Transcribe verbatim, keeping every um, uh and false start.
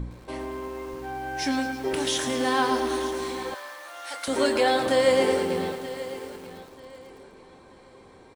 Je me cacherai là à te regarder.